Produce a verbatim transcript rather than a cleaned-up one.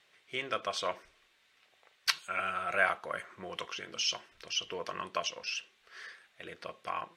hintataso ää, reagoi muutoksiin tuossa tuotannon tasossa. Eli tota,